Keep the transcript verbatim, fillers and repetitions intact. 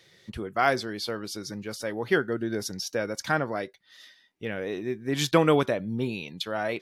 into advisory services and just say, well, here, go do this instead. That's kind of like, you know, it, they just don't know what that means, right?